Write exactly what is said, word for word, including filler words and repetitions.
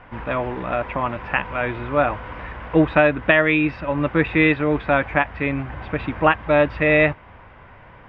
they'll uh, try and attack those as well. Also the berries on the bushes are also attracting especially blackbirds here.